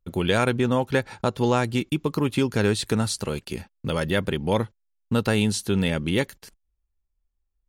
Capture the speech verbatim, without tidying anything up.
окуляры бинокля от влаги и покрутил колесико настройки, наводя прибор на таинственный объект